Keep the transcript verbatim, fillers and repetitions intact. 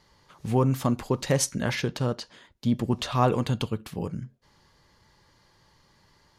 wurden von Protesten erschüttert, die brutal unterdrückt wurden.